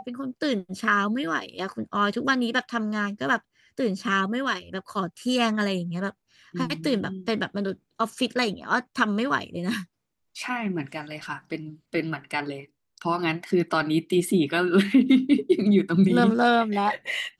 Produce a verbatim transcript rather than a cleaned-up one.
เป็นคนตื่นเช้าไม่ไหวอะคุณออยทุกวันนี้แบบทำงานก็แบบตื่นเช้าไม่ไหวแบบขอเที่ยงอะไรอย่างเงี้ยแบบอืให้ตื่นแบบเป็นมแบบมนุษย์ออฟฟิศอะไรอย่างเงี้ยอ้อทำไม่ไหวเลยนะใช่เหมือนกันเลยค่ะเป็นเป็นเหมือนกันเลยเพราะงั้นคือตอนนี้ตีสี่ก็เลยยังอยู่ตรงนี้ เริ่มเริ่มแล้ว